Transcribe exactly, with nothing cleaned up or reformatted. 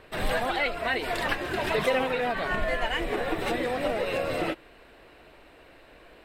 No, hey, Mari, ¿te quieres venir acá? De naranja.